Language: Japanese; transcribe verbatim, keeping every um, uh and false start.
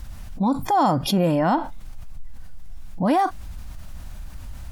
もっと綺麗よ。おや